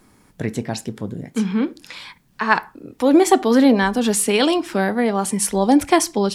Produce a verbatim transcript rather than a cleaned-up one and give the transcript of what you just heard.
pretekárske podujatie. Uh-huh. A poďme sa pozrieť na to, že Sailing Forever je vlastne slovenská spoločnosť,